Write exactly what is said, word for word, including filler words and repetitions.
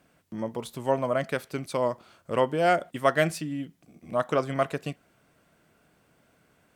Mam po prostu wolną rękę w tym, co robię i w agencji, no akurat w marketing